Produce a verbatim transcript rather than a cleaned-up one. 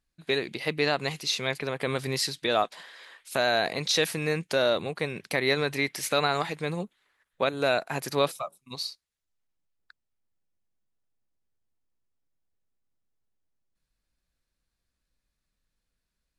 بي- بيحب يلعب ناحية الشمال كده مكان ما فينيسيوس بيلعب. فانت شايف ان انت ممكن كريال مدريد تستغنى عن واحد منهم، ولا هتتوفق في النص؟